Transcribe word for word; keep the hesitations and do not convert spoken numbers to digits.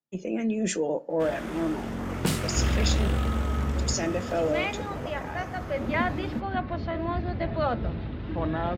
anything unusual or abnormal is sufficient to send a fellow to the lab. Μένω ότι αυτά τα παιδιά δύσκολα προσαρμόζονται πρώτον.